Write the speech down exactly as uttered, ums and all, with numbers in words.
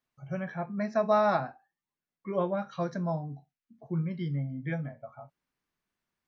ขอโทษนะครับ ไม่ทราบว่า กลัวว่าเขาจะมองคุณไม่ดีในเรื่องไหนเหรอครับ?